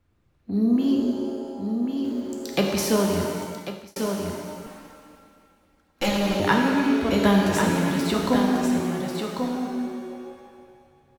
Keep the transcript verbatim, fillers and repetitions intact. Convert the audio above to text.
mi, mi episodio, episodio. Eh, algo muy importante, señores, yo como, señores, yo como